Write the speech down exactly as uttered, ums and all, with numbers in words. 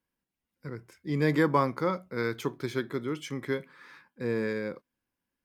Evet, İNG Banka, eee, çok teşekkür ediyoruz çünkü, eee